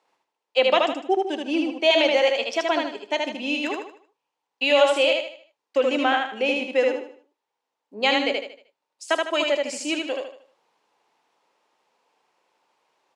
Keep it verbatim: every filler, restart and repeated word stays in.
e battu kuɓtodigu temedere e capanɗe tati biijo I O C to Lima leydi Peru ñande sappo e tati silto